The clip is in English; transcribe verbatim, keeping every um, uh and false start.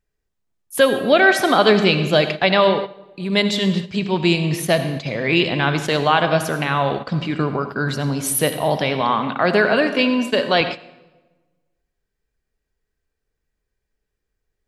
So what are some other things? Like, I know you mentioned people being sedentary, and obviously a lot of us are now computer workers and we sit all day long. Are there other things that like